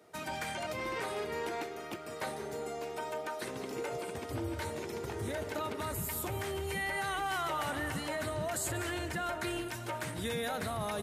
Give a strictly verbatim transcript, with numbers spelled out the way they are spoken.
ये तबस्सुम, ये यार, ये रोशन जाबी, ये अदा